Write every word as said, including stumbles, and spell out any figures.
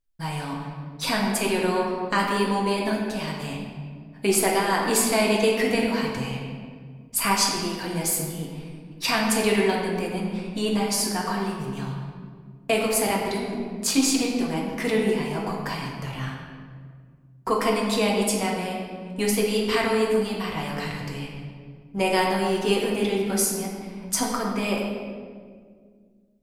하여 향 재료로 아비의 몸에 넣게 하매 의사가 이스라엘에게 그대로 하되 사십 일이 걸렸으니 향 재료를 넣는 데는 이 날수가 걸리느며 애굽 사람들은 칠십 일 동안 그를 위하여 곡하였더라. 곡하는 기한이 지나매 요셉이 바로의 궁에 말하여 가로되 내가 너희에게 은혜를 입었으면 청컨대